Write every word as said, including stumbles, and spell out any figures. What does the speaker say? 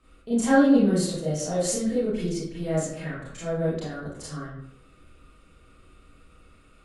In telling you most of this, I have simply repeated Pierre's account, which I wrote down at the time.